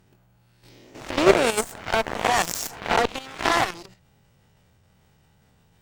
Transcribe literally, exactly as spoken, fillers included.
Days of the death are being planned.